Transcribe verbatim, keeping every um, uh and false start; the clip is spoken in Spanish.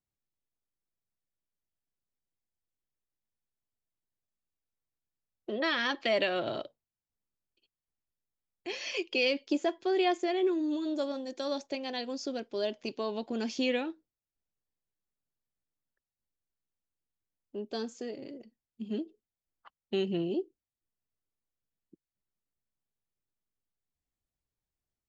Nada, pero que quizás podría ser en un mundo donde todos tengan algún superpoder tipo Boku no Hero. Entonces, ujú, ujú.